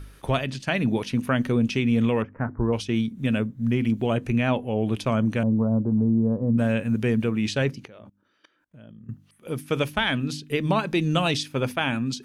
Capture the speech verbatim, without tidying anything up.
quite entertaining watching Franco Uncini and Loris Capirossi, you know, nearly wiping out all the time going around in the uh, in the in the B M W safety car. Um, for the fans, it might have been nice for the fans